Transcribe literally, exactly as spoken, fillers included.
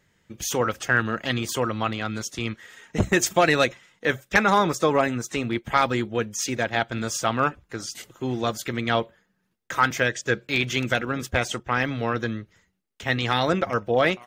sort of term or any sort of money on this team. It's funny, like, if Kendall Holland was still running this team, we probably would see that happen this summer, because who loves giving out contracts to aging veterans past their prime more than Kenny Holland, our boy?